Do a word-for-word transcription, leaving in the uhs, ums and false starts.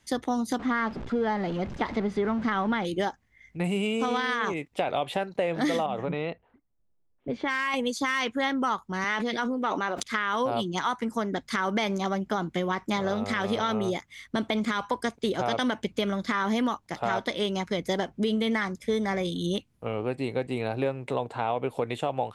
เสื้อผงเสื้อผ้ากับเพื่อนอะไรเงี้ยจะจะไปซื้อรองเท้าใหม่ด้วยนี่เพราะว่าจัดออปชั่นเต็มตลอดคนนี้ไม่ใช่ไม่ใช่เพื่อนบอกมาเพื่อนอ้อเพิ่งบอกมาแบบเท้าอย่างเงี้ยอ้อเป็นคนแบบเท้าแบนไงวันก่อนไปวัดไงแล้วรองเท้าที่อ้อมีอ่ะมันเป็นเท้าปกติอ้อก็ต้องแบบไปเตรียมรองเท้าให้เหมาะกับเท้าตัวเองไงเผื่อจะแบบวิ่งได้นานขึ้นอะไรอย่างงี้เออก็จริงก็จริงนะเรื่องรองเท้าเป็นคนที่ชอบมอง